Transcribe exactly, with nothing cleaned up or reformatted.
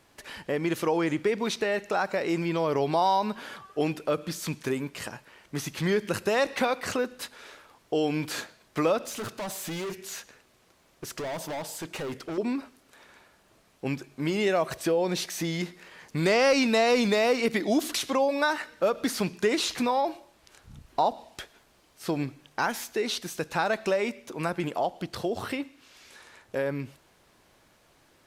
Äh, meine Frau, ihre Bibel ist dort gelegen, irgendwie noch ein Roman und etwas zum Trinken. Wir sind gemütlich dort gehöckelt und plötzlich passiert, ein Glas Wasser geht um. Und meine Reaktion war, nein, nein, nein, ich bin aufgesprungen, etwas vom Tisch genommen, ab zum Esstisch, das dort hergelegt und dann bin ich ab in die Küche. Ähm,